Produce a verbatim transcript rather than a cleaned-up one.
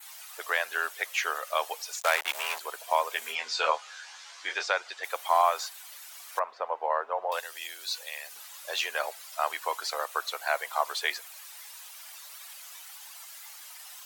the grander picture of what society means, what equality means. So we've decided to take a pause from some of our normal interviews, and as you know, uh, we focus our efforts on having conversations